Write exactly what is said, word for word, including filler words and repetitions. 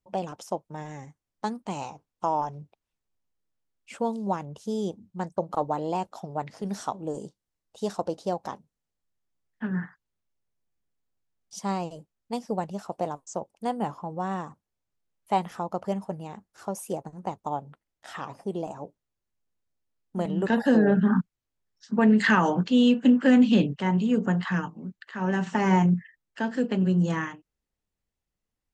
ไปรับศพมาตั้งแต่ตอนช่วงวันที่มันตรงกับวันแรกของวันขึ้นเขาเลย ที่เขาไปเที่ยวกัน ค่ะ ใช่ นั่นคือวันที่เขาไปรับศพ นั่นหมายความว่า แฟนเขากับเพื่อนคนเนี้ย เขาเสียตั้งแต่ตอนขาขึ้นแล้ว เหมือนหลุดก็คืโค้องค่ะบนเขาที่เพื่อนๆเห็นกันที่อยู่บนเขา เขาและแฟนก็คือเป็นวิญญาณ